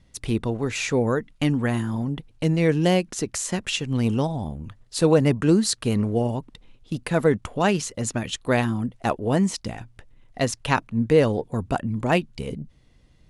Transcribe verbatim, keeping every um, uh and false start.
People were short and round, and their legs exceptionally long. So when a Blueskin walked, he covered twice as much ground at one step as Captain Bill or Button-Bright did.